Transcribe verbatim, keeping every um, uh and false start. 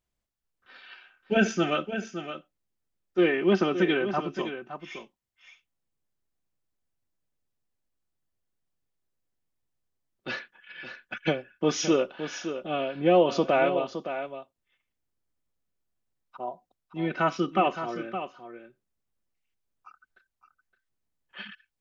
为什么？为什么？对，为什么这个人他不走？这个人他不走？不是，不是，呃，你要我说答案吗？说答案吗？好，因为他是稻草人。稻草人。